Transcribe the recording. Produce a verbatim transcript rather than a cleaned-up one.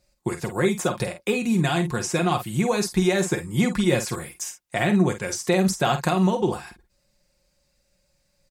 with rates up to eighty-nine percent off U S P S and U P S rates. And with the Stamps dot com mobile app.